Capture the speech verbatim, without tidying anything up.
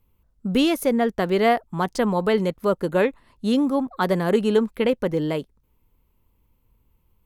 BSNL தவிர மற்ற mobile நெட்வொர்க்குகள் இங்கும் அதன் அருகிலும் கிடைப்பதில்லை.